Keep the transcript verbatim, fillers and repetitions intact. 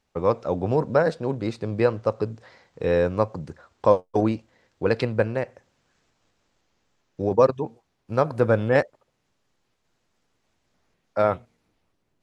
درجات، او جمهور بلاش نقول بيشتم، بينتقد آه، نقد قوي ولكن بناء. وبرضه نقد بناء. اه